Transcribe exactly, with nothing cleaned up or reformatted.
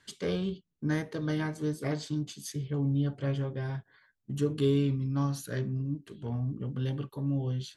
Gostei, né? Também às vezes a gente se reunia para jogar videogame. Nossa, é muito bom. Eu me lembro como hoje.